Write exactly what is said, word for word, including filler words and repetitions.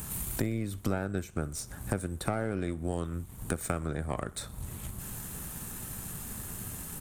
These blandishments have entirely won the family heart.